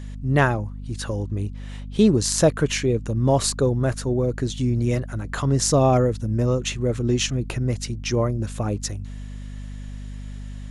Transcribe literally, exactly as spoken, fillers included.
Now, he told me, he was secretary of the Moscow Metal Workers Union and a commissar of the Military Revolutionary Committee during the fighting.